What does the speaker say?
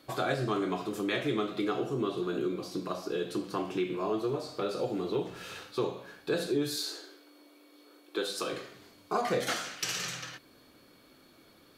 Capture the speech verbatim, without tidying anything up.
auf der Eisenbahn gemacht und von Märklin waren die Dinger auch immer so, wenn irgendwas zum, Bas äh, zum Zusammenkleben war und sowas, war das auch immer so. So, das ist das Zeug. Okay.